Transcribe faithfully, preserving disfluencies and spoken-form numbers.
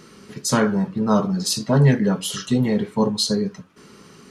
Официальное пленарное заседание для обсуждения реформы Совета.